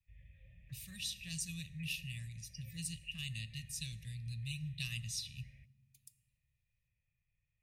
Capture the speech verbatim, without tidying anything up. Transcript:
The first Jesuit missionaries to visit China did so during the Ming Dynasty.